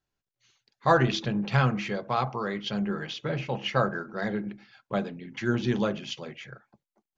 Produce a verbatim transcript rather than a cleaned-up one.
Hardyston Township operates under a special charter granted by the New Jersey Legislature.